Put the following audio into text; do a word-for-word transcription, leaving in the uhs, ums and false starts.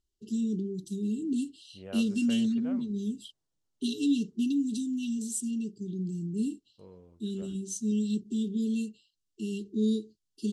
Bakıyordum muhtemelen de. Niyazi Evde Sayınkiler meylim mi? de var. E, evet benim hocam Niyazi Sayın ekolündendi. Oo, güzel. Ondan sonra hatta böyle e, o